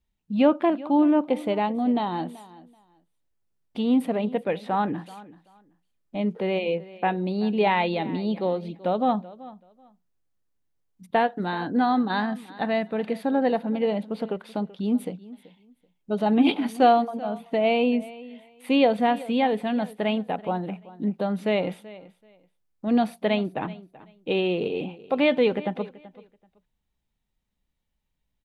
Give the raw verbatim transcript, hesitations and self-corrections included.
Yo calculo que serán unas quince, veinte personas, entre familia y amigos y todo. Está más, no más. A ver, porque solo de la familia de mi esposo creo que son quince. Los amigos son unos seis. Sí, o sea, sí, ha de ser unos treinta, ponle. Entonces, unos treinta. Eh, porque ya te digo que tampoco.